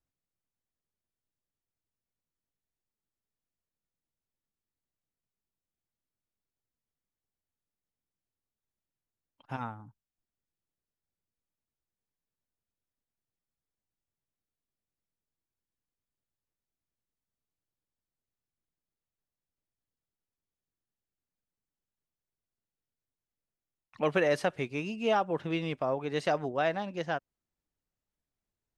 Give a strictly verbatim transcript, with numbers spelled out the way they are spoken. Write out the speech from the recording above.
हाँ और फिर ऐसा फेंकेगी कि आप उठ भी नहीं पाओगे, जैसे अब हुआ है ना इनके साथ।